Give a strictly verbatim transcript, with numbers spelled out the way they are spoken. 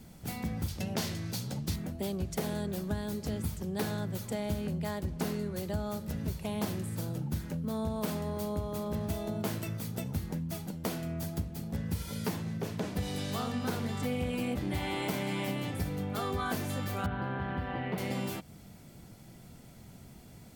Then you turn around just another day and gotta do it all again some more. What mama did next, oh what a surprise.